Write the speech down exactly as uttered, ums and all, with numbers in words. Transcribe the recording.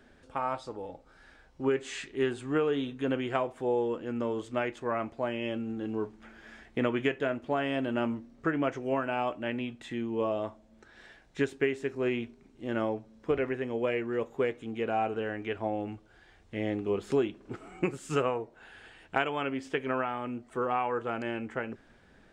possible, which is really going to be helpful in those nights where I'm playing and we're, you know, we get done playing and I'm pretty much worn out and I need to uh, just basically, you know, put everything away real quick and get out of there and get home and go to sleep. So I don't want to be sticking around for hours on end trying to